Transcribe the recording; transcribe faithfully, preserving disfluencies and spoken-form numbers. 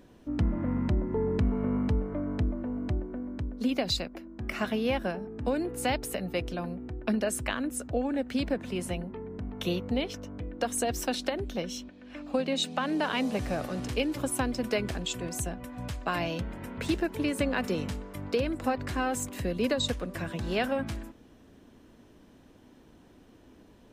Leadership, Karriere und Selbstentwicklung. Und das ganz ohne People-Pleasing. Geht nicht? Doch selbstverständlich. Hol dir spannende Einblicke und interessante Denkanstöße bei People Pleasing A D, dem Podcast für Leadership und Karriere